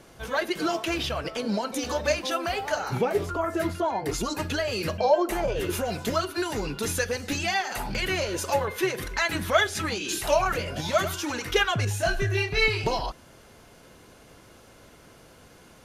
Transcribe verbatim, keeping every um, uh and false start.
Private location in Montego Bay, Jamaica. Vybz Kartel songs will be playing all day from twelve noon to seven p m It is our fifth anniversary, starring yours truly, Kenobi Selfie T V. But